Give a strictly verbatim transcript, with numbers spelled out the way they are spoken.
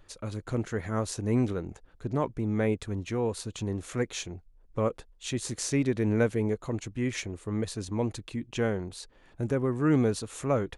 at a country house in England could not be made to endure such an infliction, but she succeeded in levying a contribution from Missus Montacute Jones, and there were rumours afloat